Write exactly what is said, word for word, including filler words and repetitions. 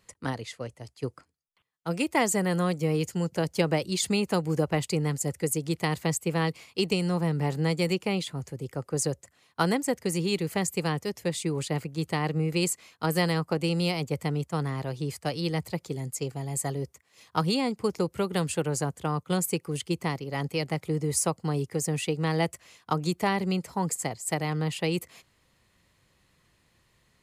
Már is folytatjuk. A gitárzene nagyjait mutatja be ismét a Budapesti Nemzetközi Gitárfesztivál idén november negyedike és hatodika között. A nemzetközi hírű fesztivált Eötvös József gitárművész, a Zeneakadémia egyetemi tanára hívta életre kilenc évvel ezelőtt. A hiánypótló programsorozatra a klasszikus gitár iránt érdeklődő szakmai közönség mellett a gitár mint hangszer szerelmeseit,